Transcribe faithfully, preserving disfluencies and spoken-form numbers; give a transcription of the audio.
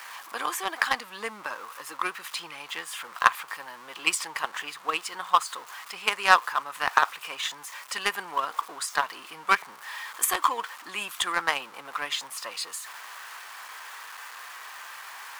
but also in a kind of limbo as a group of teenagers from African and Middle Eastern countries wait in a hostel to hear the outcome of their applications to live and work or study in Britain, the so-called leave to remain immigration status.